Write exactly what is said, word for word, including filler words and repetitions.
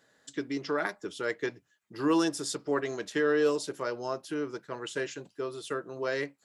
could be interactive. So I could drill into supporting materials if I want to, if the conversation goes a certain way.